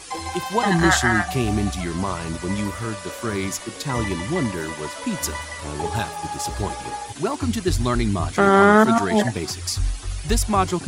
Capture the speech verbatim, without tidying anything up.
If what initially came into your mind when you heard the phrase Italian wonder was pizza, I will have to disappoint you. Welcome to this learning module on refrigeration basics. This module